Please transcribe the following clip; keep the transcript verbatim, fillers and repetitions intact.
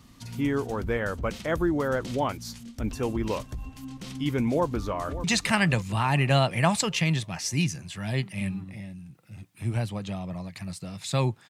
here or there, but everywhere at once until we look. Even more bizarre. Just kind of divide it up. It also changes by seasons, right? And and who has what job and all that kind of stuff. So